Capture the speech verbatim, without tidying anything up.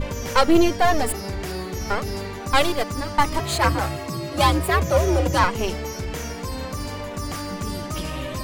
अभिनेता नसीम आणि रत्ना पाठक शाह यांचा तो मुलगा आहे.